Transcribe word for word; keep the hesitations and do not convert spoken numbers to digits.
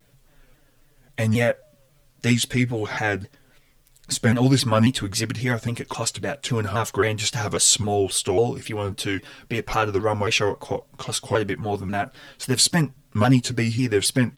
And yet, these people had spent all this money to exhibit here. I think it cost about two and a half grand just to have a small stall. If you wanted to be a part of the runway show, it cost quite a bit more than that. So they've spent money to be here. They've spent